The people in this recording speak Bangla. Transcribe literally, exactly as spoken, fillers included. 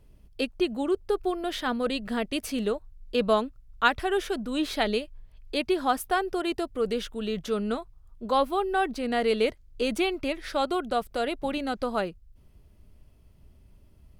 একটি গুরুত্বপূর্ণ সামরিক ঘাঁটি ছিল এবং আঠারোশো দুই সালে এটি হস্তান্তরিত প্রদেশগুলির জন্য গভর্নর জেনারেলের এজেন্টের সদর দফতরে পরিণত হয়।